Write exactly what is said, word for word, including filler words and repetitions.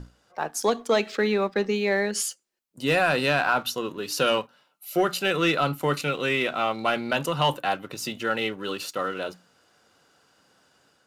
that's looked like for you over the years? Yeah, yeah, absolutely. So, fortunately, unfortunately, um, my mental health advocacy journey really started as